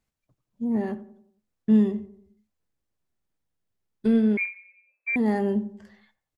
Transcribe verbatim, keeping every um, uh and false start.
Yeah. Ừ. Ừ. Nên là